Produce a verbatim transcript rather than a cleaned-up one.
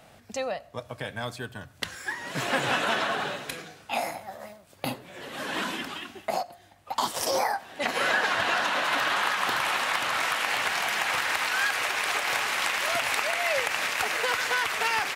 Do it. Okay, now it's your turn.